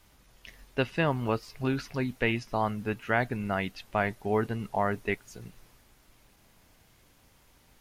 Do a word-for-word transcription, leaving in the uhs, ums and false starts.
The film was loosely based on "The Dragon Knight" by Gordon R. Dickson.